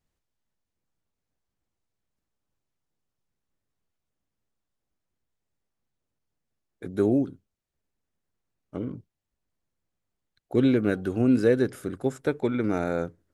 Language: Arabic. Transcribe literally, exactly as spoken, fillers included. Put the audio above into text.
الدهون. مم. كل ما الدهون زادت في الكفتة، كل ما